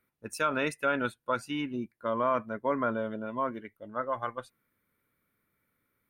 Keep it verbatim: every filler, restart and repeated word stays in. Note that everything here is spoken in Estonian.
et sealne Eesti ainus basiilikalaadne kolmelööviline maakirik on väga halvas